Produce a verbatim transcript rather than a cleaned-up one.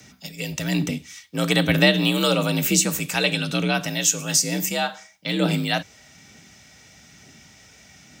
evidentemente. No quiere perder ni uno de los beneficios fiscales que le otorga tener su residencia en los Emiratos.